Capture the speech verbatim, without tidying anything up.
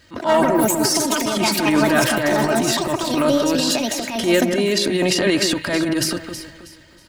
A historiográfiával is kapcsolatos kérdés, ugyanis elég sokáig ugye a